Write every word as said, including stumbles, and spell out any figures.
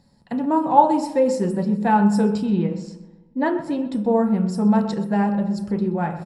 And among all these faces that he found so tedious, none seemed to bore him so much as that of his pretty wife.